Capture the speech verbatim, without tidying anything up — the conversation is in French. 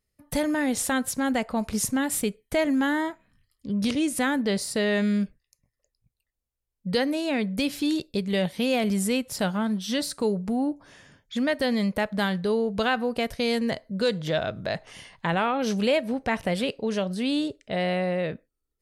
tellement un sentiment d'accomplissement. C'est tellement grisant de se donner un défi et de le réaliser, de se rendre jusqu'au bout. Je me donne une tape dans le dos. Bravo Catherine, good job! Alors, je voulais vous partager aujourd'hui euh,